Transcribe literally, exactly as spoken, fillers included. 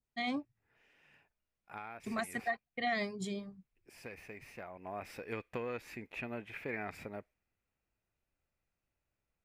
né? Ah, De uma sim, isso, cidade grande. isso é essencial. Nossa, eu tô sentindo a diferença, né?